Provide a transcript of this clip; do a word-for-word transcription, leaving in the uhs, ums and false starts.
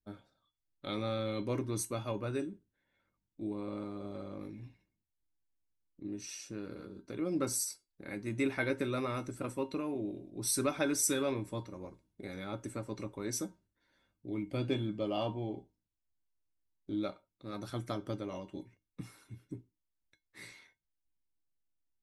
انا برضو سباحة وبدل، ومش تقريبا، بس يعني دي, دي الحاجات اللي انا قعدت فيها فترة، و... والسباحة لسه سايبها من فترة برضو، يعني قعدت فيها فترة كويسة. والبادل بلعبه. لا، انا دخلت على البادل على طول.